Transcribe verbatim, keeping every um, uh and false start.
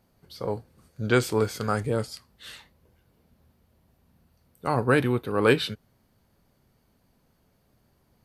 So just listen, I guess. Already with the relationship.